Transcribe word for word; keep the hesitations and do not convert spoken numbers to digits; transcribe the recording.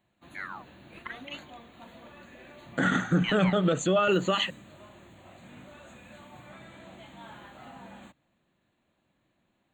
بس هو اللي صح.